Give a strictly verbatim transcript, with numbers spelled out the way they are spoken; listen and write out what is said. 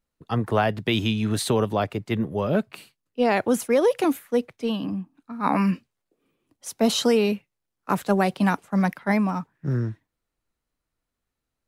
I'm glad to be here, you were sort of like it didn't work? Yeah, it was really conflicting, um, especially after waking up from a coma. Mm.